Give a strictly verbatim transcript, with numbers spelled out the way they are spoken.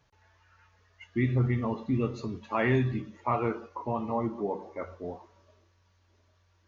Später ging aus dieser zum Teil die Pfarre Korneuburg hervor.